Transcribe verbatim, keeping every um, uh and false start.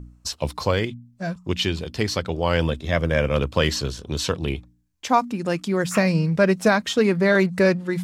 of clay, yeah. which is, it tastes like a wine like you haven't had at other places. And it's certainly chalky, like you were saying, but it's actually a very good